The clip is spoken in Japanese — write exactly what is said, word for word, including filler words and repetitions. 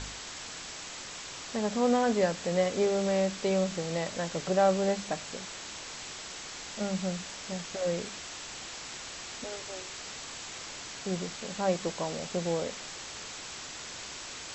なんか東南アジアってね、有名って言いますよね。なんかグラブでしたっけ？うんうん。安い。うんうん。いいですよ。タイとかもすごい